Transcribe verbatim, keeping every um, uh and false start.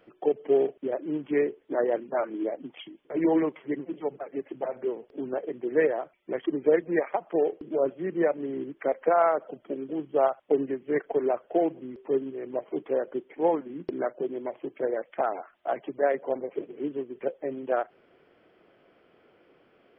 mikopo ya nje na ya ndani ya nchi. Kwa hiyo ule utegemezi wa bajeti bado unaendelea, lakini zaidi ya hapo, waziri amekataa kupunguza ongezeko la kodi kwenye mafuta ya petroli na kwenye mafuta ya taa, akidai kwamba fedha hizo zitaenda